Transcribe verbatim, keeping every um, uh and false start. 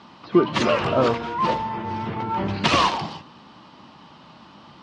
Switch. Oh.